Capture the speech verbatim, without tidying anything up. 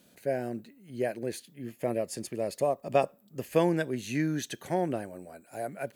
found yet, at least you found out since we last talked, about the phone that was used to call nine one one. I, I